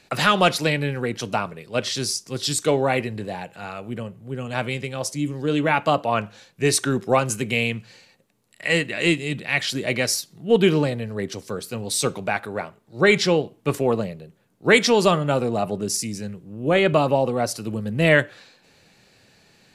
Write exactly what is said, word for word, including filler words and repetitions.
of how much Landon and Rachel dominate. Let's just let's just go right into that. Uh, we don't we don't have anything else to even really wrap up on. This group runs the game. It, it, it actually, I guess we'll do the Landon and Rachel first, then we'll circle back around. Rachel before Landon. Rachel is on another level this season, way above all the rest of the women there.